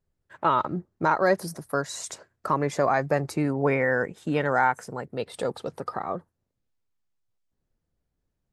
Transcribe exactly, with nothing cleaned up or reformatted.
Um, Matt Rife is the first comedy show I've been to where he interacts and like makes jokes with the crowd.